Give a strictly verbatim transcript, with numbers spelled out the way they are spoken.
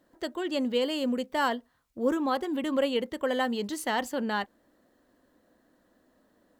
த்துக்குள் என் வேலையை முடித்தால் ஒரு மாதம் விடுமுறை எடுத்துக் கொள்ளலாம் என்று சார் சொன்னார்.